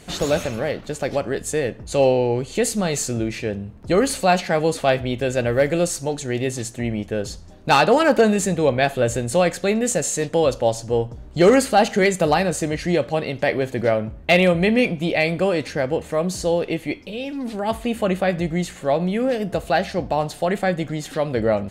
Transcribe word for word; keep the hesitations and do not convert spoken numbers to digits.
to left and right, just like what Rit said. So here's my solution. Yours flash travels five meters and a regular smoke's radius is three meters. Now I don't want to turn this into a math lesson, so I explain this as simple as possible. Yoru's flash creates the line of symmetry upon impact with the ground, and it will mimic the angle it traveled from, so if you aim roughly forty-five degrees from you, the flash will bounce forty-five degrees from the ground.